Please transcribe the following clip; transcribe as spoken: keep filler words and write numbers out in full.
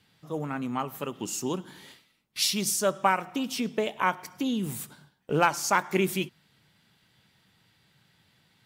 un animal fără cusur și să participe activ la sacrificare.